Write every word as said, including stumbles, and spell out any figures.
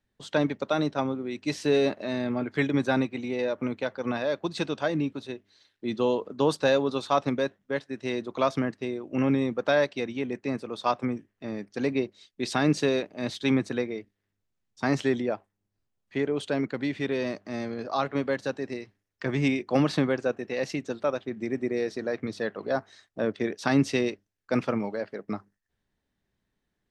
उस टाइम पे पता नहीं था मुझे भी किस अ, मतलब फील्ड में जाने के लिए अपने को क्या करना है, खुद से तो था ही नहीं कुछ। ये जो दोस्त है वो जो साथ में बैठ बैठते थे, जो क्लासमेट थे, उन्होंने बताया कि यार ये लेते हैं, चलो साथ में अ, चले गए। फिर साइंस स्ट्रीम में चले गए, साइंस ले लिया। फिर उस टाइम कभी फिर आर्ट में बैठ जाते थे, कभी कॉमर्स में बैठ जाते थे, ऐसे ही चलता था। फिर धीरे धीरे ऐसे लाइफ में सेट हो गया। अ, फिर साइंस से कंफर्म हो गया फिर अपना।